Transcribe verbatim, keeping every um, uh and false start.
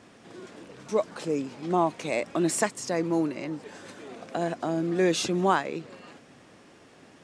Broccoli market on a Saturday morning uh, on Lewisham Way.